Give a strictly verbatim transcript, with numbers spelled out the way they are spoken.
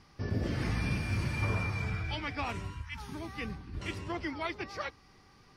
Oh my god! It's broken! It's broken! Why is the track...